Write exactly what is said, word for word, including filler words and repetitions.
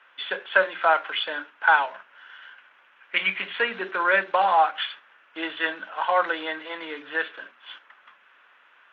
seventy-five percent power. And you can see that the red box is in hardly in any existence.